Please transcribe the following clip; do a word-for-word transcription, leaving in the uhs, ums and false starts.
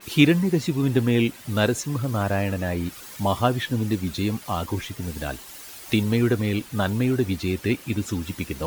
ഹിരണ്യകശിപുവിന്റെ മേൽ നരസിംഹനാരായണനായി മഹാവിഷ്ണുവിന്റെ വിജയം ആഘോഷിക്കുന്നതിനാൽ തിന്മയുടെ മേൽ നന്മയുടെ വിജയത്തെ ഇത് സൂചിപ്പിക്കുന്നു.